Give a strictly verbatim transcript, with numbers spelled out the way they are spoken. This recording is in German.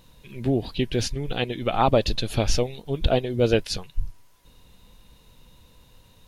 Im Buch gibt es nun eine überarbeitete Fassung und eine Übersetzung.